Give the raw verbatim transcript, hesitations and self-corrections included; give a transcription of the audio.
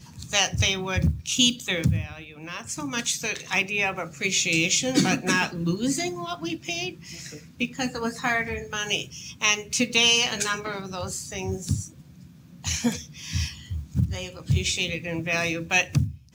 that they would keep their value. Not so much the idea of appreciation, but not losing what we paid because it was hard-earned money. And today, a number of those things they've appreciated in value. But